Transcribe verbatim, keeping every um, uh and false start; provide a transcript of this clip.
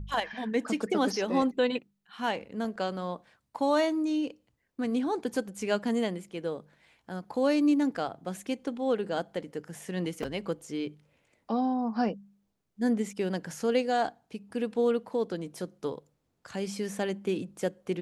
はい、もうめっちゃ来獲てますよ、得して。本当に。はい、なんかあの、公園に、まあ、日本とちょっと違う感じなんですけど、あの公園になんかバスケットボールがあったりとかするんですよね、こっち。ああ、はい。なんですけど、なんかそれがピックルボールコートにちょっと回収されていっちゃってる